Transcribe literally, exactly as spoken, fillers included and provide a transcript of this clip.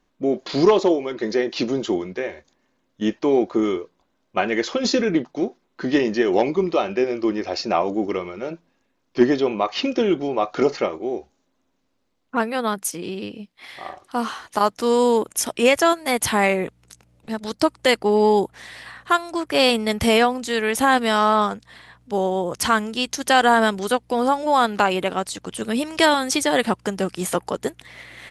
뭐 불어서 오면 굉장히 기분 좋은데 이 또 그 만약에 손실을 입고 그게 이제 원금도 안 되는 돈이 다시 나오고 그러면은 되게 좀 막 힘들고 막 그렇더라고. 당연하지. 아, 아, 나도 저- 예전에 잘 그냥 무턱대고 한국에 있는 대형주를 사면 뭐 장기 투자를 하면 무조건 성공한다 이래가지고 조금 힘겨운 시절을 겪은 적이 있었거든.